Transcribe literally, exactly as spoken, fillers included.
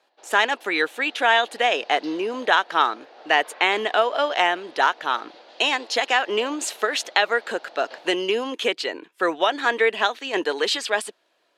Sign up for your free trial today at Noom dot com. That's N O O M dot com. And check out Noom's first ever cookbook, The Noom Kitchen, for one hundred healthy and delicious recipes.